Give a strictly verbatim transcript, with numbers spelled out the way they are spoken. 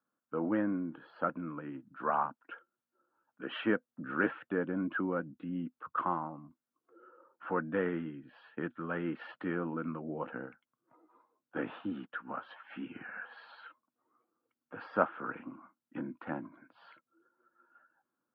The wind suddenly dropped. The ship drifted into a deep calm. For days it lay still in the water. The heat was fierce, the suffering intense.